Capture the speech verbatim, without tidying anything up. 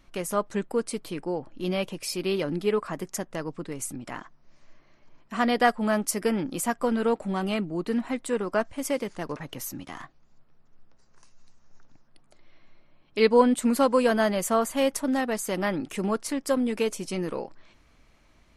에서 불꽃이 튀고 이내 객실이 연기로 가득 찼다고 보도했습니다. 하네다 공항 측은 이 사건으로 공항의 모든 활주로가 폐쇄됐다고 밝혔습니다. 일본 중서부 연안에서 새해 첫날 발생한 규모 칠 점 육의 지진으로